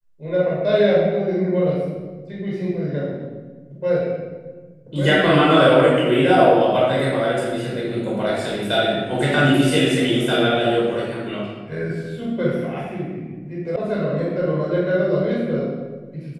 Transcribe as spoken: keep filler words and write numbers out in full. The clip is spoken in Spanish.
Una pantalla, juego de mil bolas, cinco y cinco digamos. Se puede, se ¿Y puede ya con mano de obra incluida o aparte hay que pagar el servicio técnico para que se le instalen? ¿O qué tan difícil sería instalarla yo, por ejemplo? Es súper fácil. Literal, esa herramienta, nomás le cargas la vista y se